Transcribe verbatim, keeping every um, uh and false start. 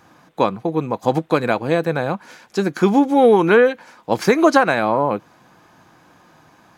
권 혹은 뭐 거부권이라고 해야 되나요? 어쨌든 그 부분을 없앤 거잖아요.